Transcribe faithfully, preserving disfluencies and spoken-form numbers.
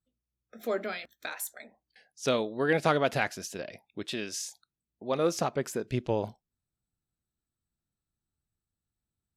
before joining FastSpring. So we're going to talk about taxes today, which is one of those topics that people